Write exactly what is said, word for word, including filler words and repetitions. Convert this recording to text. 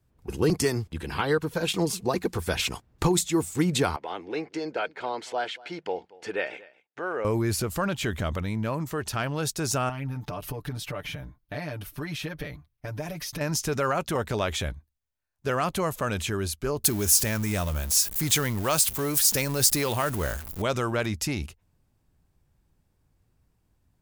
With LinkedIn, you can hire professionals like a professional. Post your free job on linkedin dot com slash people today. Burrow is a furniture company known for timeless design and thoughtful construction, and free shipping, and that extends to their outdoor collection. Their outdoor furniture is built to withstand the elements, featuring rust-proof stainless steel hardware, weather-ready teak,